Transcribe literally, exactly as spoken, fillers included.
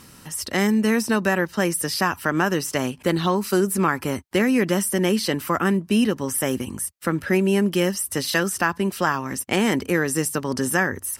And there's no better place to shop for Mother's Day than Whole Foods Market. They're your destination for unbeatable savings, from premium gifts to show-stopping flowers and irresistible desserts.